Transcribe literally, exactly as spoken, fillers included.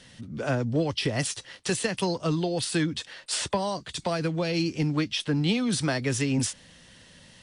uh, war chest to settle a lawsuit sparked by the way in which the news magazines